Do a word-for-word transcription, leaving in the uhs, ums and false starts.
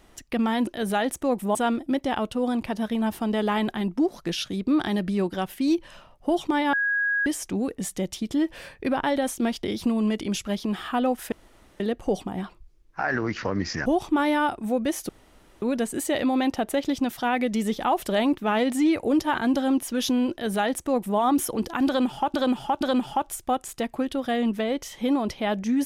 Gemeinde Salzburg zusammen mit der Autorin Katharina von der Leyen ein Buch geschrieben, eine Biografie. Hochmeier bist du ist der Titel. Über all das möchte ich nun mit ihm sprechen. Hallo Philipp Hochmeier. Hallo, ich freue mich sehr. Hochmeier, wo bist du? Das ist ja im Moment tatsächlich eine Frage, die sich aufdrängt, weil sie unter anderem zwischen Salzburg, Worms und anderen hotteren, hotteren Hotspots der kulturellen Welt hin und her düst.